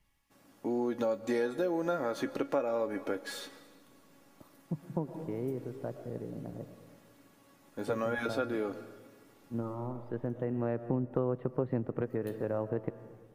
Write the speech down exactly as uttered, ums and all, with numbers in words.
Uy, no, diez de una, así preparado, mi pex. Ok, eso está chévere. Esa no había salido. No, sesenta y nueve punto ocho por ciento prefiere ser objetivo.